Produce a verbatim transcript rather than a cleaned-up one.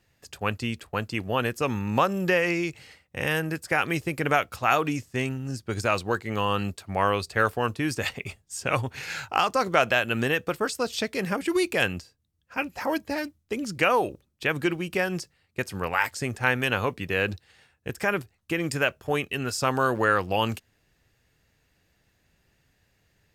twenty twenty-one. It's a Monday, and it's got me thinking about cloudy things because I was working on tomorrow's Terraform Tuesday. So I'll talk about that in a minute. But first, let's check in. How was your weekend? How, how did things go? Did you have a good weekend? Get some relaxing time in? I hope you did. It's kind of getting to that point in the summer where lawn